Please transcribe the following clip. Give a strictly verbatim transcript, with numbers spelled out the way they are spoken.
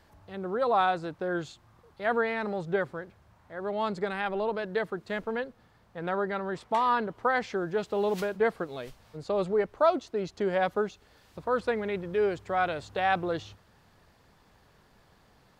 and to realize that there's, every animal's different. Everyone's going to have a little bit different temperament, and then we're going to respond to pressure just a little bit differently. And so as we approach these two heifers, the first thing we need to do is try to establish